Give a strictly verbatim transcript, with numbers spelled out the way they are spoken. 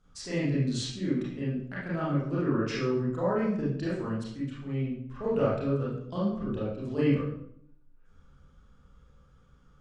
standing dispute in economic literature regarding the difference between productive and unproductive labor.